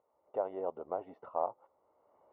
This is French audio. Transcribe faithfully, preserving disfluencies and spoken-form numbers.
Carrière de magistrat.